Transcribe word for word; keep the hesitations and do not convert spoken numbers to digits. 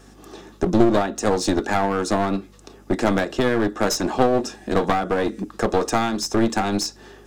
The blue light tells you the power is on. We come back here, we press and hold, it'll vibrate a couple of times, three times,